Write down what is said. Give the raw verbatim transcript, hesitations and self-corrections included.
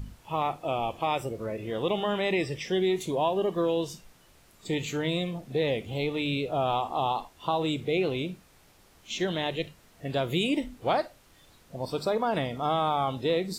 po uh, positive right here. Little Mermaid is a tribute to all little girls to dream big. Haley, uh, uh, Holly Bailey, Sheer Magic, and David, what? Almost looks like my name. Um, Diggs,